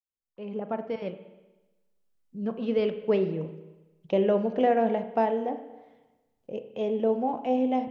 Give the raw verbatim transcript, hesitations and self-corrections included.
Es la parte del, no, y del cuello. Que el lomo, claro, es la espalda. eh, El lomo es la